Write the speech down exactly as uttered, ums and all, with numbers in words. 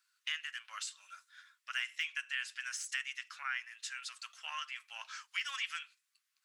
ended in Barcelona. But I think that there's been a steady decline in terms of the quality of ball. We don't even